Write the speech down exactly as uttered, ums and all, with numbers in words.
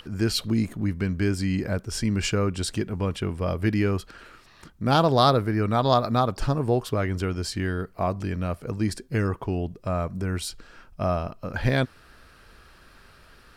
This week we've been busy at the SEMA show, just getting a bunch of uh, videos. Not a lot of video, not a lot, not a ton of Volkswagens there this year. Oddly enough, at least air cooled. Uh, there's uh, a hand.